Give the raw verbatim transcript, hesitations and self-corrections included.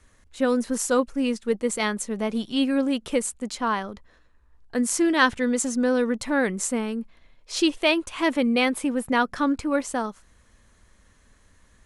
Jones was so pleased with this answer that he eagerly kissed the child, and soon after Missus Miller returned, saying she thanked heaven Nancy was now come to herself.